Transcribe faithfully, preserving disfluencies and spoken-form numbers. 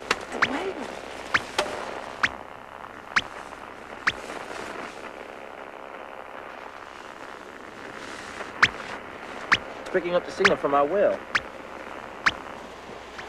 Picking up the signal from our well.